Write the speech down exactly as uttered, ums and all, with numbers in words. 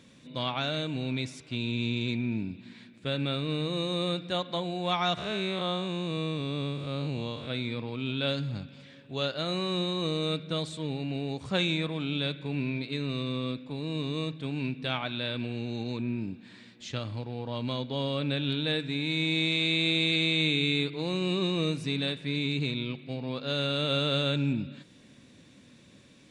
طعام مسكين فمن تطوع خيرا فهو خير له وأن تصوموا خير لكم إن كنتم تعلمون شهر رمضان الذي أنزل فيه القرآن